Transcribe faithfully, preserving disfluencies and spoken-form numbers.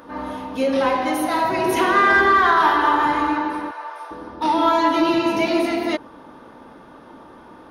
Get like this every time. On these days it feels